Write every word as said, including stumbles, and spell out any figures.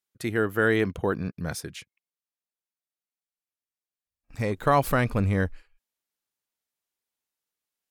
to hear a very important message. Hey, Carl Franklin here.